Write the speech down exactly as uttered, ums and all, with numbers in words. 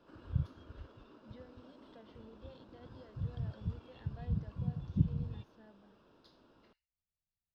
Jioni hii tutashuhudia idadi ya juu ya uvute ambayo itakuwa tisini na saba.